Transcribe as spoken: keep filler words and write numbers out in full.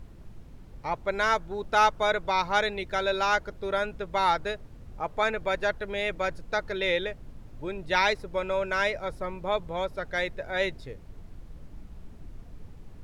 अपना बूता पर बाहर निकललाक तुरन्त बाद अपन बजटमे बचतक लेल गुंजाइस बनओनाइ असम्भव भऽ सकैत अछि।